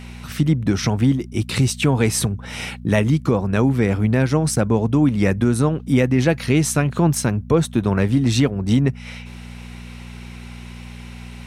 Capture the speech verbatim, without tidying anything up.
Philippe de Chanville et Christian Resson. La Licorne a ouvert une agence à Bordeaux il y a deux ans et a déjà créé cinquante-cinq postes dans la ville girondine.